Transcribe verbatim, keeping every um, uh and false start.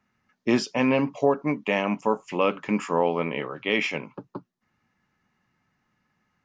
is an important dam for flood control and irrigation.